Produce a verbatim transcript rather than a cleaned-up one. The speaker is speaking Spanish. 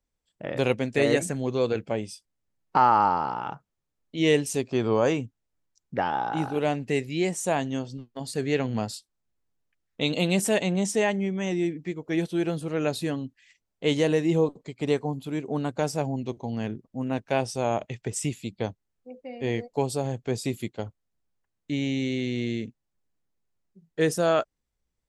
De Eh, repente ella ok. se mudó del país Ah, y él se quedó ahí. Y da. durante diez años no se vieron más. En, en, esa, en ese año y medio y pico que ellos tuvieron su relación, ella le dijo que quería construir una casa junto con él, una casa específica, eh, cosas específicas. Y esa,